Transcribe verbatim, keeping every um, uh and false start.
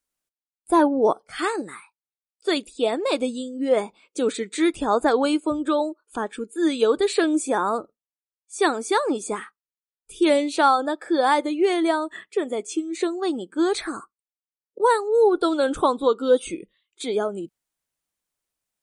在我看来，最甜美的音乐就是枝条在微风中发出自由的声响。想象一下，天上那可爱的月亮正在轻声为你歌唱。万物都能创作歌曲，只要你